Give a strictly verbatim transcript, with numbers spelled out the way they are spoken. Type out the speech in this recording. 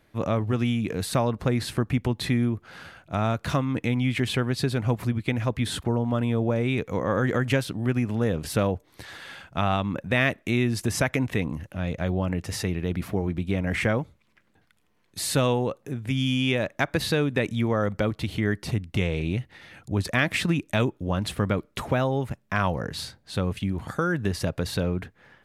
a really solid place for people to uh, come and use your services, and hopefully we can help you squirrel money away or, or, or just really live. So um, that is the second thing I, I wanted to say today before we began our show. So the episode that you are about to hear today was actually out once for about twelve hours. So if you heard this episode